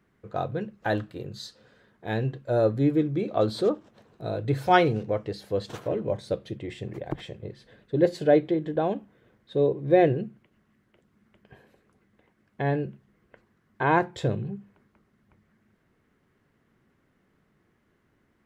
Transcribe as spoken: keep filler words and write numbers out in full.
carbon alkanes. And uh, we will be also uh, defining what is, first of all, what substitution reaction is. So let's write it down. So when an atom